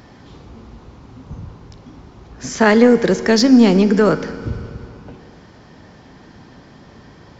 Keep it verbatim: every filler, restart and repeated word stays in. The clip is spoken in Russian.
салют расскажи мне анекдот